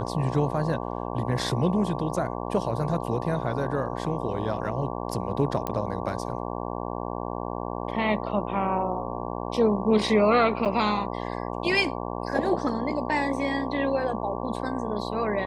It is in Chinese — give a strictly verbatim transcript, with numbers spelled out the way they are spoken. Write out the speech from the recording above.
进去之后发现里面什么东西都在，就好像他昨天还在这儿生活一样，然后怎么都找不到那个半仙了。太可怕了，这个故事有点可怕，因为很有可能那个半仙就是为了保护村子的所有人，